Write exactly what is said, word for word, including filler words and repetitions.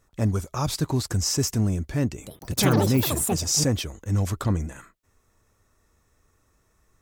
And with obstacles consistently impending, determination is essential in overcoming them.